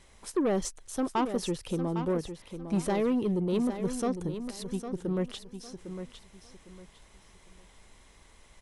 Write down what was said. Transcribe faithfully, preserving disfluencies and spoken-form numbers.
After the rest, some officers came on board, desiring in the name of the Sultan to speak with the merchants.